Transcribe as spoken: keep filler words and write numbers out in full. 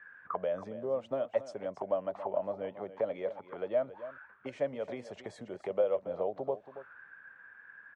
a benzinből, most nagyon egyszerűen próbálom megfogalmazni, hogy, hogy tényleg érthető legyen, és emiatt részecske szűrőt kell belerakni az autóba,